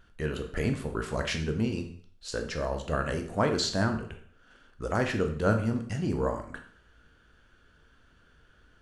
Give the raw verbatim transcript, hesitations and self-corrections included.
"It is a painful reflection to me," said Charles Darnay, quite astounded, "that I should have done him any wrong."